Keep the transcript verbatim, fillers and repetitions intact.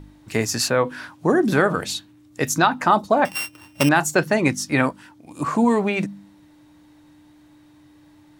cases. So we're observers. It's not complex. And that's the thing. It's, you know, who are we